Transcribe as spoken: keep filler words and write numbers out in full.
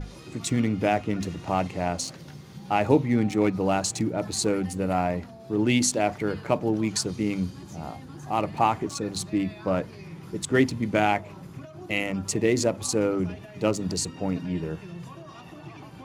for tuning back into the podcast. I hope you enjoyed the last two episodes that I released after a couple of weeks of being uh, out of pocket, so to speak, but it's great to be back, and today's episode doesn't disappoint either.